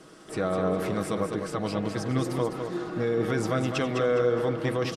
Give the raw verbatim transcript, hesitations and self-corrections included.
Finansowa tych samorządów jest mnóstwo wyzwań i ciągle wątpliwości.